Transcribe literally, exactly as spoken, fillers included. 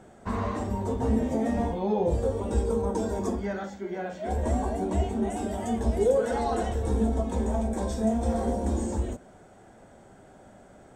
おいやらしくいやらしく。おや